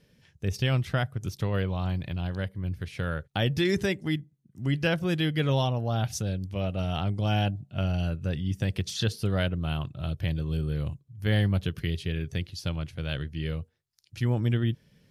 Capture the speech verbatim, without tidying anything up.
They stay on track with the storyline, and I recommend for sure. I do think we we definitely do get a lot of laughs in, but uh, I'm glad uh, that you think it's just the right amount, uh, Panda Lulu. Very much appreciated. Thank you so much for that review. If you want me to read